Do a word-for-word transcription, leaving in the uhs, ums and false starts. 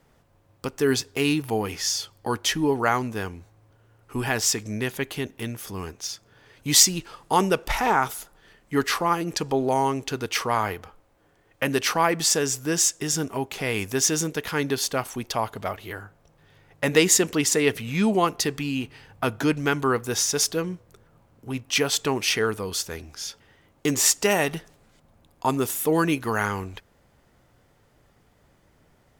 But there's a voice or two around them who has significant influence. You see, on the path, you're trying to belong to the tribe. And the tribe says, this isn't okay. This isn't the kind of stuff we talk about here. And they simply say, if you want to be a good member of this system, we just don't share those things. Instead, on the thorny ground,